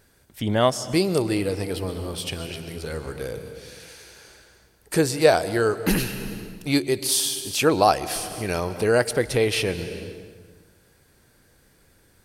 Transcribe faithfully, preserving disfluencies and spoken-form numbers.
females? Being the lead, I think, is one of the most challenging things I ever did. Because, yeah, you're, you, it's it's your life, you know. Their expectation